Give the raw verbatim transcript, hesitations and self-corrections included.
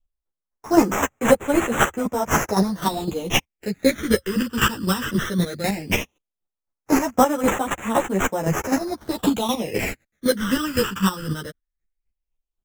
Quince is a place that's scoop up stunning high-end for fifty to eighty percent less than similar brands. They have butterly soft cashmere sweaters starting at fifty dollars. Luxurious Italian leather.